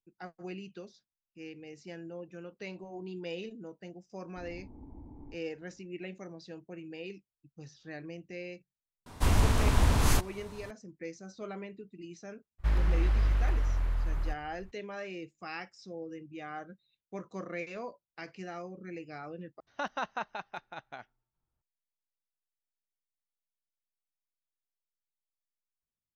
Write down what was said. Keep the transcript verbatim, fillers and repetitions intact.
abuelitos que me decían, no, yo no tengo un email, no tengo forma de eh, recibir la información por email. Y pues realmente hoy en día las empresas solamente utilizan los medios digitales. O sea, ya el tema de fax o de enviar por correo ha quedado relegado en el pasado.